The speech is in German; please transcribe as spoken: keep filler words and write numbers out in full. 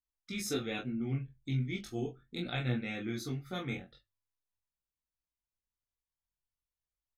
Diese werden nun in vitro in einer Nährlösung vermehrt.